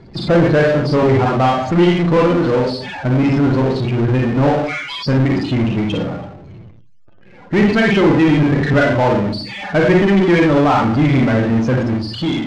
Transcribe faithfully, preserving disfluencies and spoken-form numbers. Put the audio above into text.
Space test, so we have about three encoded results, and these are results which are within zero centimeters cubed of each other. We need to make sure we're dealing with the correct volumes. Everything we do in the lab is usually measured in centimeters cubed.